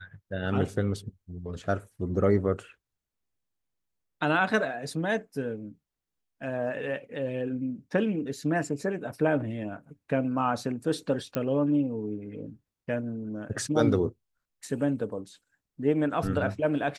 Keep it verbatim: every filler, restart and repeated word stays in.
كان عامل عارف. فيلم اسمه مش عارف درايفر. انا اخر سمعت آه، آه، آه، الفيلم اسمها سلسلة افلام، هي كان مع سيلفستر ستالوني، وكان اسمها اكسبندبل. اكسبندبلز. دي من افضل افلام الاكشن